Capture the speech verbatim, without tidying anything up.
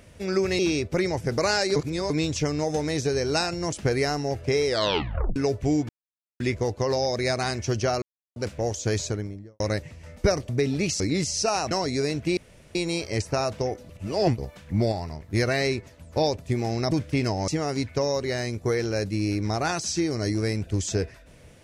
Lunedì primo febbraio comincia un nuovo mese dell'anno, speriamo che lo pubblico colori arancio giallo possa essere migliore per bellissimo. Il sabato no, Juventini è stato molto buono, direi ottimo, una tutti noi vittoria in quella di Marassi, una Juventus